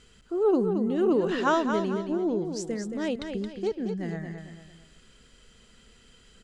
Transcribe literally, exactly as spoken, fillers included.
Who knew how many wolves there might be hidden there?